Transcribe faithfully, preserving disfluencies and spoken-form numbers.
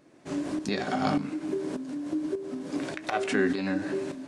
Yeah, um, after dinner.